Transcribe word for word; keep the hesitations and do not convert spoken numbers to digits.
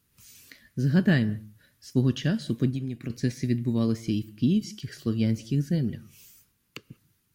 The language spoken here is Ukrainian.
Згадаймо, свого часу подібні процеси відбувалися і в київських слов'янських землях.